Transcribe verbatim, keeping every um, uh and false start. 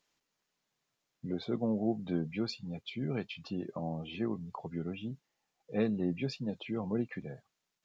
Le second groupe de biosignatures étudié en géomicrobiologie est les biosignatures moléculaires.